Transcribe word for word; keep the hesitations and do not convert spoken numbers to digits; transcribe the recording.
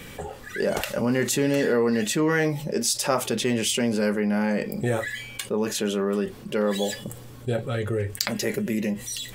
Yeah, and when you're tuning or when you're touring, it's tough to change your strings every night. And yeah. The elixirs are really durable. Yep, I agree. And take a beating.